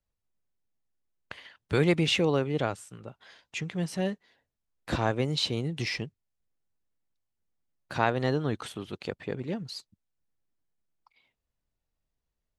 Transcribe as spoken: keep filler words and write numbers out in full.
Böyle bir şey olabilir aslında. Çünkü mesela kahvenin şeyini düşün. Kahve neden uykusuzluk yapıyor biliyor musun?